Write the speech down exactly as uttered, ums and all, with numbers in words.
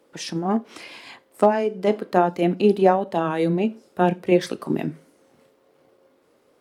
īpašumā. Vai deputātiem ir jautājumi par priekšlikumiem?